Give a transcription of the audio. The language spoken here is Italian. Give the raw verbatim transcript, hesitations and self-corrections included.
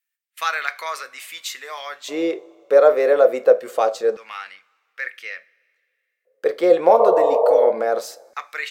fare la cosa difficile oggi per avere la vita più facile domani. Perché? Perché il mondo dell'e-commerce, a prescindere